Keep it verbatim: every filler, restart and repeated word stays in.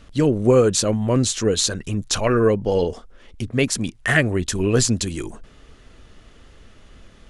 Your words are monstrous and intolerable. It makes me angry to listen to you.